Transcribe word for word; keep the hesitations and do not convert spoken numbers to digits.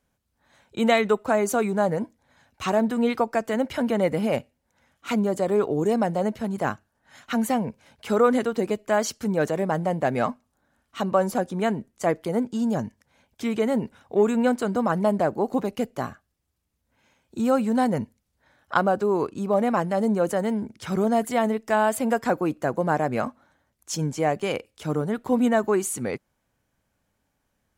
이날 녹화에서 윤아는 바람둥이일 것 같다는 편견에 대해 한 여자를 오래 만나는 편이다. 항상 결혼해도 되겠다 싶은 여자를 만난다며 한 번 사귀면 짧게는 이 년, 길게는 오, 육 년 정도 만난다고 고백했다. 이어 윤아는 아마도 이번에 만나는 여자는 결혼하지 않을까 생각하고 있다고 말하며 진지하게 결혼을 고민하고 있음을